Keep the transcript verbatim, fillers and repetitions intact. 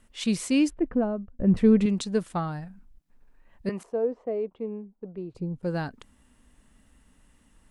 She seized the club and threw it into the fire, and so saved him the beating for that.